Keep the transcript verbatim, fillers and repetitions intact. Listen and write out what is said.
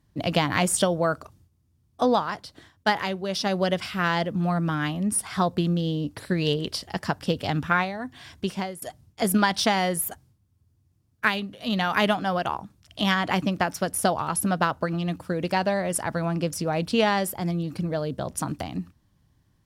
Again, I still work a lot, but I wish I would have had more minds helping me create a cupcake empire, because as much as I, you know, I don't know it all. And I think that's what's so awesome about bringing a crew together is everyone gives you ideas and then you can really build something.